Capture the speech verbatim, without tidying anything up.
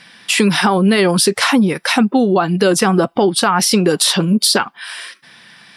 讯号内容是看也看不完的这样的爆炸性的成长。